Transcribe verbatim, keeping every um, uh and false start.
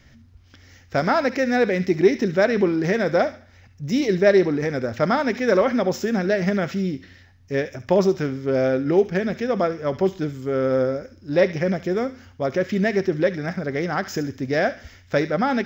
فمعنى كده ان انا بانتجريت الفاريبل اللي هنا ده دي الفاريبل اللي هنا ده. فمعنى كده لو احنا بصينا هنلاقي هنا في بوزيتيف لوب هنا كده او بوزيتيف ليج هنا كده، وبعد كده في نيجاتيف ليج لان احنا راجعين عكس الاتجاه. فيبقى معنى